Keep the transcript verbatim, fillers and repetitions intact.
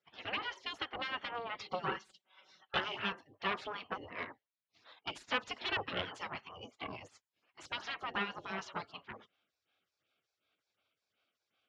Even if it just feels like another thing on your to-do list, I have definitely been there. It's tough to kind of balance everything these days, especially for those of us working from